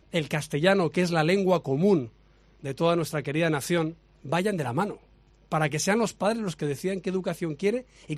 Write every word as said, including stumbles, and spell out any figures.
el castellano, que es la lengua común de toda nuestra querida nación, vayan de la mano, para que sean los padres los que decidan qué educación quiere y